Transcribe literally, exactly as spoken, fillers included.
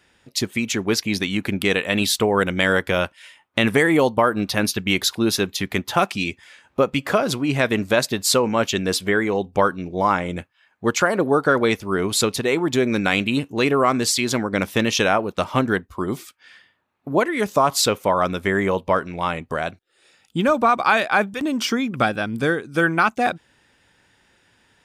to feature whiskeys that you can get at any store in America. And Very Old Barton tends to be exclusive to Kentucky. But because we have invested so much in this Very Old Barton line, we're trying to work our way through. So today we're doing the ninety. Later on this season, we're going to finish it out with the one hundred proof. What are your thoughts so far on the Very Old Barton line, Brad? You know, Bob, I, I've been intrigued by them. They're they're not that